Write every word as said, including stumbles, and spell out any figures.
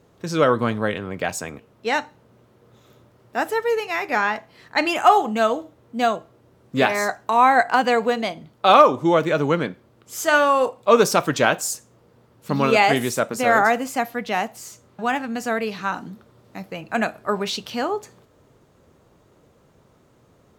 This is why we're going right into the guessing. Yep. That's everything I got. I mean, oh, no, no. Yes. There are other women. Oh, who are the other women? So. Oh, the suffragettes from one yes, of the previous episodes. There are the suffragettes. One of them is already hung, I think. Oh, no. Or was she killed?